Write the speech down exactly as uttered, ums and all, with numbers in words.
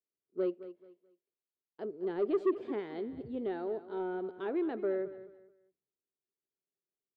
Like, um, no, I guess you can. You know, um, I remember